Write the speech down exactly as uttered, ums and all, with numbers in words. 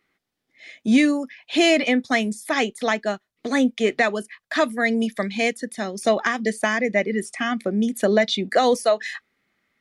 You hid in plain sight like a blanket that was covering me from head to toe. So I've decided that it is time for me to let you go. So